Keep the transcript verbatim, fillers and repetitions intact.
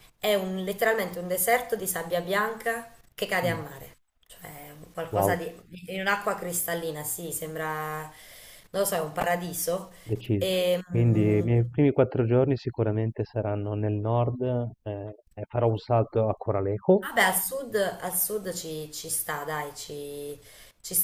è un, letteralmente un deserto di sabbia bianca che cade a Mm. mare, cioè qualcosa Wow, di in un'acqua cristallina, sì, sembra, non lo so, è un paradiso. deciso. E, Quindi i mm, miei primi quattro giorni sicuramente saranno nel nord, eh, e farò un salto a Coralejo. vabbè, al sud, al sud ci, ci sta, dai, ci, ci